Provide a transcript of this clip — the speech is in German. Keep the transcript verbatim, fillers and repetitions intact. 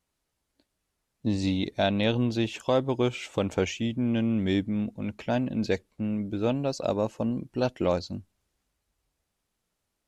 Sie ernähren sich räuberisch von verschiedenen Milben und kleinen Insekten, besonders aber von Blattläusen.